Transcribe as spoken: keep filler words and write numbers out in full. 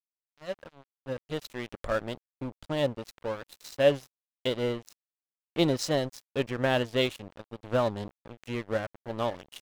The head of the history department who planned this course says it is, in a sense, a dramatization of the development of geographical knowledge.